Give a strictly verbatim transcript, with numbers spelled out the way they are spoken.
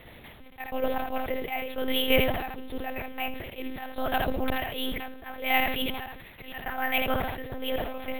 con los aportes de Ari Rodríguez a la cultura grandense, evitando la popular y cantable arena, en la Sabana con la sonido